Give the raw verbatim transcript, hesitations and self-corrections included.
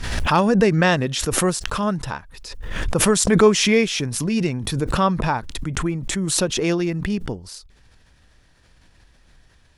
How had they managed the first contact, the first negotiations leading to the compact between two such alien peoples?